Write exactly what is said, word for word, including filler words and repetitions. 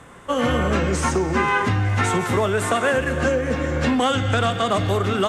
Sufro al saberte maltratada por la